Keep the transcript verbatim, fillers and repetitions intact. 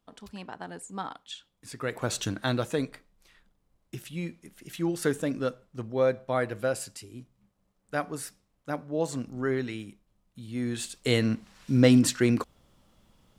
not talking about that as much? It's a great question. And I think if you if, if you also think that the word biodiversity, that was that wasn't really used in mainstream